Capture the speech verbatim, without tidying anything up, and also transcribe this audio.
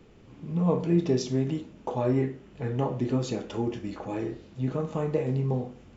nowadays there's really quiet and not because you're told to be quiet you can't find that anymore